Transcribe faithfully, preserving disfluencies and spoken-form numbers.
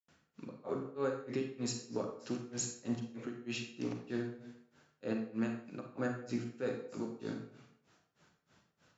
Outdoor education is about students enjoying appreciating nature and mem- not memorizing facts about nature.